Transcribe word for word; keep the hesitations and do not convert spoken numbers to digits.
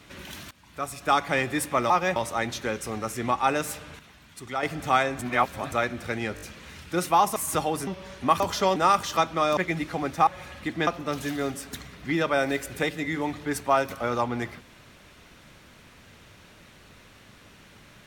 dass sich da keine Disbalance einstellt, sondern dass ihr immer alles zu gleichen Teilen in der Seiten trainiert. Das war's zu Hause. Macht auch schon nach, schreibt mir euer Feedback in die Kommentare, gebt mir und dann sehen wir uns wieder bei der nächsten Technikübung. Bis bald, euer Dominik.